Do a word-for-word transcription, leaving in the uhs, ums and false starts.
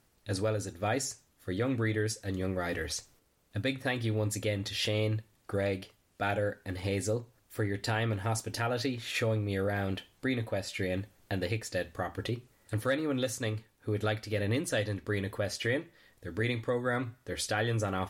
as well as advice for young breeders and young riders. A big thank you once again to Shane, Greg, Bader and Hazel for your time and hospitality showing me around Breen Equestrian and the Hickstead property. And for anyone listening who would like to get an insight into Breen Equestrian, their breeding programme, their stallions on offer,